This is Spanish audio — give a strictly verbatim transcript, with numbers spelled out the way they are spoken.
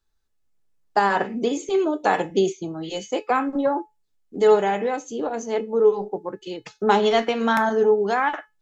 Tardísimo, tardísimo. Y ese cambio de horario así va a ser brusco, porque imagínate madrugar